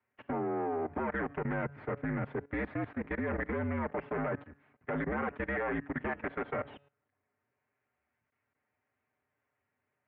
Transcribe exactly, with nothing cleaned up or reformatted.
Στο βόρειο τομέα της Αθήνας επίσης, την κυρία Μιλένη Αποστολάκη. Καλημέρα κυρία Υπουργέ και σε εσάς.